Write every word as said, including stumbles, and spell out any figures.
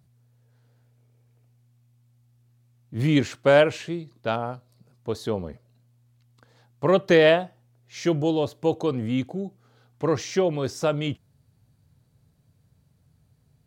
Вірш перший та по сьомий. Про те, що було споконвіку, про що ми самі